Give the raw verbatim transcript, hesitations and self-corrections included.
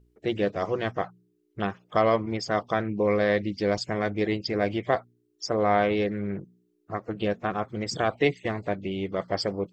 Tiga tahun ya, Pak. Nah, kalau misalkan boleh dijelaskan lebih rinci lagi, Pak, selain uh, kegiatan administratif yang tadi Bapak sebut